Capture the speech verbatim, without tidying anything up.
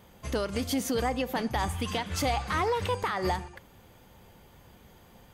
tordici su Radio Fantastica c'è Alla Catalla.